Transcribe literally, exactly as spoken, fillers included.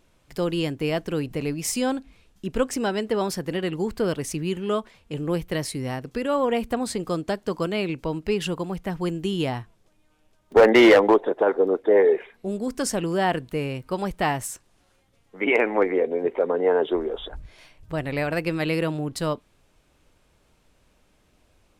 Actor en teatro y televisión, y próximamente vamos a tener el gusto de recibirlo en nuestra ciudad. Pero ahora estamos en contacto con él. Pompeyo, ¿cómo estás? Buen día. Buen día, un gusto estar con ustedes. Un gusto saludarte. ¿Cómo estás? Bien, muy bien, en esta mañana lluviosa. Bueno, la verdad que me alegro mucho.